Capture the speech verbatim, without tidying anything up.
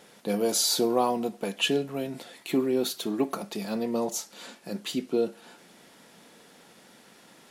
They were surrounded by children, curious to look at the animals and people.